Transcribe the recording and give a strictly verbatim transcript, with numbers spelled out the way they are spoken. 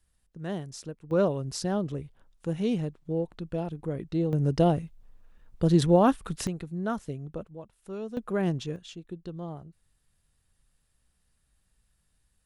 The man slept well and soundly, for he had walked about a great deal in the day. But his wife could think of nothing but what further grandeur she could demand.